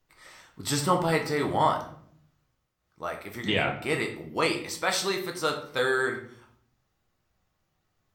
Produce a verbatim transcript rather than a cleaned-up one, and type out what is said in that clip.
Well, just don't buy it day one. Like, if you're going to yeah. get it, wait. Especially if it's a third